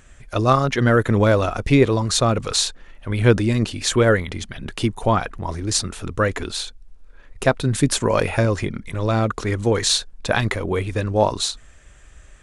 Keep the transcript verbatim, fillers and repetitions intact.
A large American whaler appeared alongside of us, and we heard the Yankee swearing at his men to keep quiet while he listened for the breakers. Captain Fitzroy hailed him in a loud, clear voice to anchor where he then was.